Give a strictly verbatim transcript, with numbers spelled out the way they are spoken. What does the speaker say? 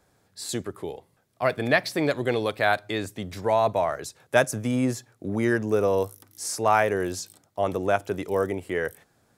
Super cool. All right, the next thing that we're going to look at is the drawbars. That's these weird little sliders on the left of the organ here.